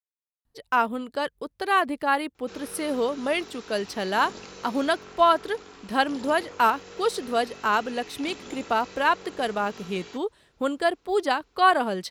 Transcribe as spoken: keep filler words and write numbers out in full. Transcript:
आ हुनकर उत्तराधिकारी पुत्र सेहो मरि चुकल छलाह आ हुनक पौत्र धर्मध्वज आ कुशध्वज आब लक्ष्मीक कृपा प्राप्त करबाक हेतु हुनकर पूजा कऽ रहल छथि।